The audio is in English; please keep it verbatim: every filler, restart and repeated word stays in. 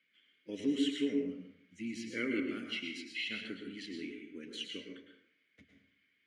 Although strong, these early batches shattered easily when struck.